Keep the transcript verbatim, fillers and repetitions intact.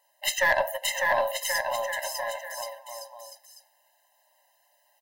Mixture of the two.